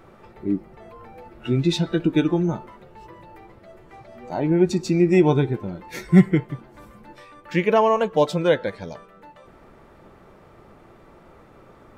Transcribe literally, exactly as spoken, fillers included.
ওই green tea স্বাদটা একটু কিরকম না, তাই ভেবেছি চিনি দিয়েই বোধহয় খেতে হয়। ক্রিকেট আমার অনেক পছন্দের একটা খেলা।